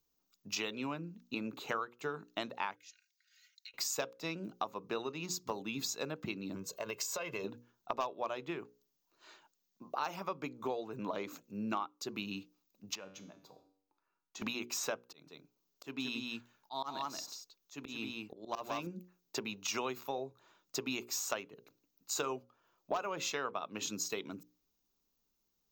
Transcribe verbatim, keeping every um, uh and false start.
genuine in character and action, accepting of abilities, beliefs, and opinions, and excited about what I do. I have a big goal in life not to be judgmental, to be accepting, to be honest, honest to, be to be loving, to be joyful, to be excited. So why do I share about mission statement